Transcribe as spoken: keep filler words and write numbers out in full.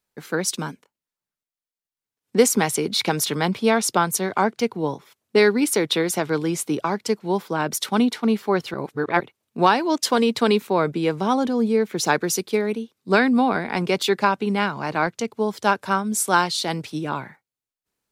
your first month. This message comes from N P R sponsor Arctic Wolf. Their researchers have released the Arctic Wolf Labs twenty twenty-four Threat Report. Why will twenty twenty-four be a volatile year for cybersecurity? Learn more and get your copy now at arctic wolf dot com slash N P R.